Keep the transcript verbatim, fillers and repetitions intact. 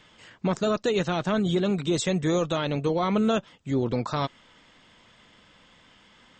Maslahatda esatan ýylyň geçen dört aýynyň dowamyny ýurdun ka